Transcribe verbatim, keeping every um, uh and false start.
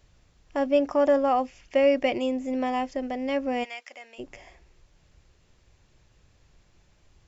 I've been called a lot of very bad names in my lifetime, but never an academic.